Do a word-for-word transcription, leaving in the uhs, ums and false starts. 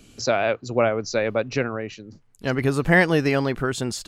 So that was what I would say about Generations. Yeah, because apparently the only person st-